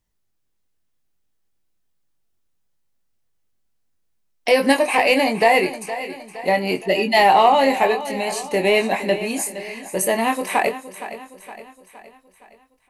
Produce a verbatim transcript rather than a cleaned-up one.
ايوه بناخد حقنا اندايركت. يعني تلاقينا اه يا حبيبتي ماشي تمام احنا بيس، بس انا هاخد حقك.